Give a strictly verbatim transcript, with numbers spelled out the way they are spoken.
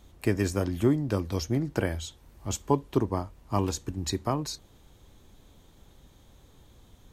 que des del juny del dos mil tres es pot trobar a les principals